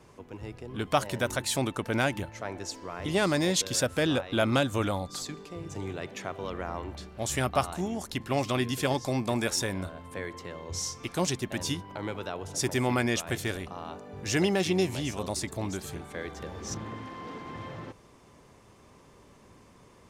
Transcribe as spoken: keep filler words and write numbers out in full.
le parc d'attractions de Copenhague, il y a un manège qui s'appelle la malle volante. On suit un parcours qui plonge dans les différents contes d'Andersen. Et quand j'étais petit, c'était mon manège préféré. Je m'imaginais vivre dans ces contes de fées.